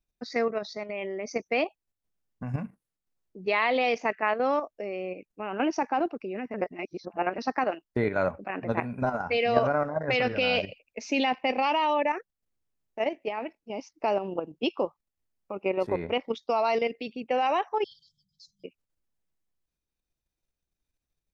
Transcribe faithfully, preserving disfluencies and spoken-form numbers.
euros en el ese pe, uh-huh. ya le he sacado, eh, bueno, no le he sacado porque yo no hice el análisis, o sea, no le he sacado. Sí, claro. Para empezar. No, nada. Pero, nada, pero que nada, si la cerrara ahora, ¿sabes? Ya, ya he sacado un buen pico, porque lo sí. compré justo abajo del piquito de abajo y...